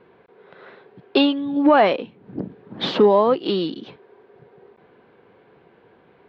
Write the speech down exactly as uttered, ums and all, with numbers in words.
因为所以